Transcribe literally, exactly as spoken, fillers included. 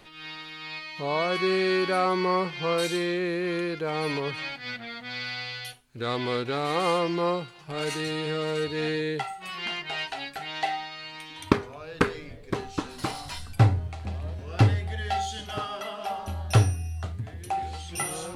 Hare Rama, Hare Rama, Rama Rama, Hare Hare.